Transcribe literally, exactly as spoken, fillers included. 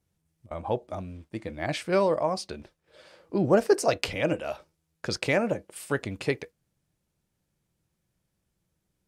I'm hope I'm thinking Nashville or Austin. Ooh, what if it's like Canada? Because Canada freaking kicked